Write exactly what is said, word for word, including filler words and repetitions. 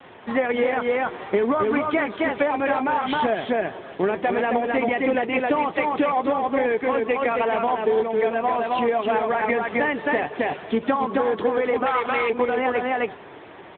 derrière, et Robbie Kent qui ferme la marche. On entame la montée, bientôt la descente, secteur donc gros écart à l'avant, long à l'avant sur Ragged Sense qui tente de trouver les barres, mais condamné à l'extérieur.